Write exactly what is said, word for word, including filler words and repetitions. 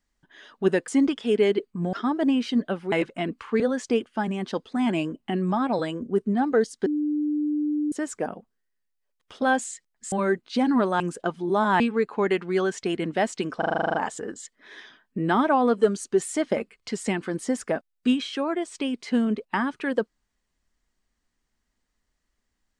with a syndicated combination of and real estate financial planning and modeling with numbers Cisco, plus more generalizings of live recorded real estate investing classes, not all of them specific to San Francisco. Be sure to stay tuned after the